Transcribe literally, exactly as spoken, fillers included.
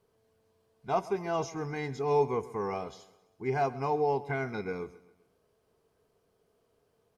Nothing else remains over for us. We have no alternative.